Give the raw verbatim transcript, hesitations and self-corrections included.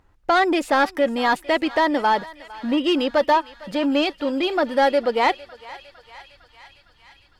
भांडे साफ करने आस्तै बी धन्नवाद। मिगी निं पता जे में तुं'दी मददा दे बगैर